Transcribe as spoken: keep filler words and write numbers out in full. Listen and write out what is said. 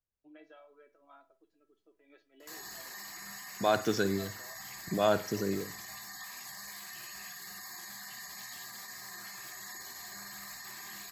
घूमने जाओगे तो वहाँ का कुछ ना कुछ तो फेमस मिलेगा ही शायद। बात तो सही है, बात तो सही है।